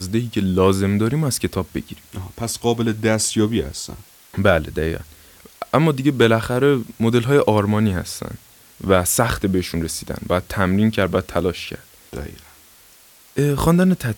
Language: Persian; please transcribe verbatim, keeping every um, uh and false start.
مازده‌ای که لازم داریم از کتاب بگیریم. پس قابل دستیابی هستن. بله دقیقاً. اما دیگه بالاخره مدل‌های آرمانی هستن و سخت بهشون رسیدن. باید تمرین کرد، باید تلاش کرد. دقیقاً. خواندن